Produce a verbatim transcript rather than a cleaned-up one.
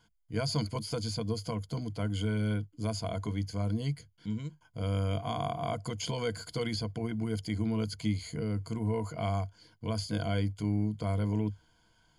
Ja som v podstate sa dostal k tomu tak, že zasa ako výtvarník mm-hmm. a ako človek, ktorý sa pohybuje v tých umeleckých kruhoch a vlastne aj tu tá revolúcia